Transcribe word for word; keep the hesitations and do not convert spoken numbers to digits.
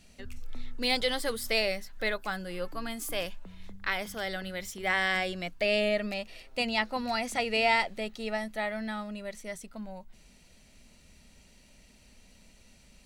Miren, yo no sé ustedes, pero cuando yo comencé a eso de la universidad y meterme, tenía como esa idea de que iba a entrar a una universidad así como